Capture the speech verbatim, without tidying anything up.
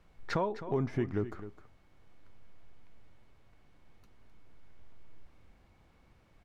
Ciao und viel Glück.